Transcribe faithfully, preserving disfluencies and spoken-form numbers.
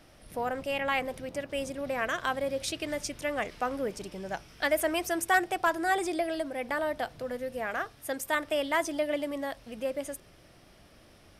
Forum Kerala എന്ന Twitter പേജിലൂടെയാണ് അവരെ രക്ഷിക്കുന്ന ചിത്രങ്ങൾ പങ്കുവച്ചിരിക്കുന്നത്. അതേസമയം സംസ്ഥാനത്തെ പതിനാല് ജില്ലകളിലും റെഡ് അലർട്ട് തുടരുകയാണ്. സംസ്ഥാനത്തെ എല്ലാ ജില്ലകളിലും ഇന്ന് വിദ്യാഭ്യാസ